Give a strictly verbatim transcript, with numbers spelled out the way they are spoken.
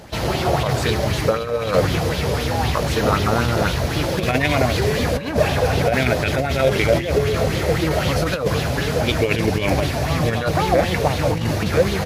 vaksin booster, vaksin anak. Tanya mana? Tanya mana? Datang atau di kali? Maksudnya apa? Untuk dua ribu dua puluh empat.